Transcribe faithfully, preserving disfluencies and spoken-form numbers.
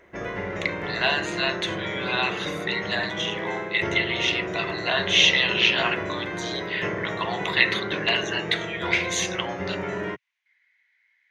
L'Asatruarphénagio est dirigé par l'Alsherjar-Godi, le grand prêtre de l'Asatru en Islande.